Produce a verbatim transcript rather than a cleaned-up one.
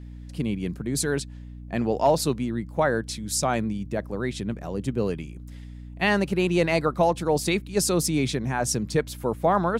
Canadian producers and will also be required to sign the Declaration of Eligibility. And the Canadian Agricultural Safety Association has some tips for farmers